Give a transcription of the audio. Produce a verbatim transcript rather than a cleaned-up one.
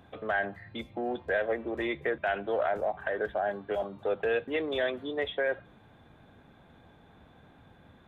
منفی بود. در واقع دوره‌ای که صندوق الان خریدش انجام داده یه میانگین شاید